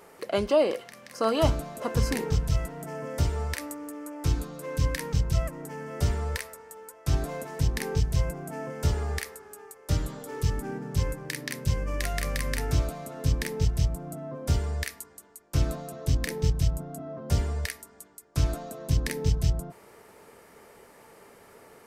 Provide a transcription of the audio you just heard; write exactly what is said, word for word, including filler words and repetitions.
enjoy it. So yeah, pepper soup.